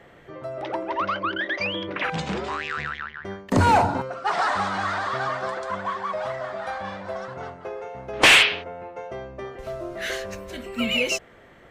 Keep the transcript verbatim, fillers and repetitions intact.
你别